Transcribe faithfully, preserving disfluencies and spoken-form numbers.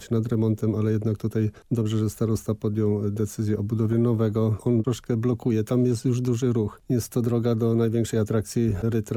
nad remontem, ale jednak tutaj dobrze, że starosta podjął decyzję o budowie nowego. On troszkę blokuje, tam jest już duży ruch. Jest to droga do największej atrakcji Rytra.